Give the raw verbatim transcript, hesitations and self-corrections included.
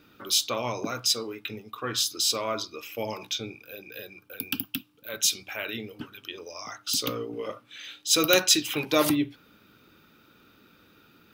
to style that so we can increase the size of the font and, and, and, and add some padding or whatever you like. So, uh, so that's it from W.